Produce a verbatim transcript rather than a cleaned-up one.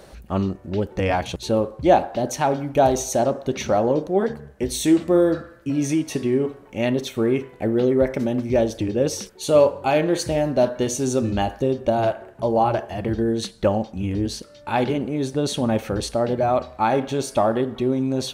on what they actually. So yeah, that's how you guys set up the Trello board. It's super easy to do and it's free. I really recommend you guys do this. So I understand that this is a method that a lot of editors don't use. I didn't use this when I first started out. I just started doing this